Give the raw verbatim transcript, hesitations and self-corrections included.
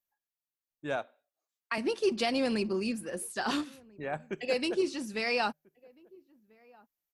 Yeah. I think he genuinely believes this stuff. Yeah. Like, I think he's just very authentic.